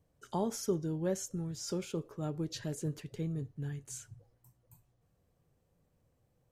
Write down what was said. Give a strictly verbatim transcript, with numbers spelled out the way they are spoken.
Also the Westmoor Social Club which has entertainment nights.